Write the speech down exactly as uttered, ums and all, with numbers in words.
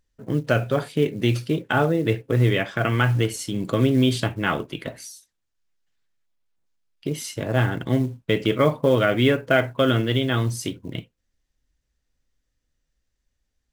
Un tatuaje de qué ave después de viajar más de cinco mil millas náuticas. ¿Qué se harán? Un petirrojo, gaviota, golondrina, un cisne.